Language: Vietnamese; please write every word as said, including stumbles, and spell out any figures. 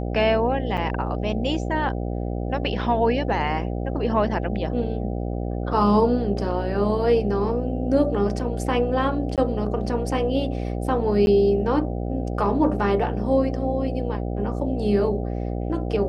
kêu á là ở Venice á nó bị hôi á bà, nó có bị hôi thật không vậy? Ừ. Không, trời ơi, nó nước nó trong xanh lắm, trông nó còn trong xanh ý. Xong rồi nó có một vài đoạn hôi thôi nhưng mà nó không nhiều. Nó kiểu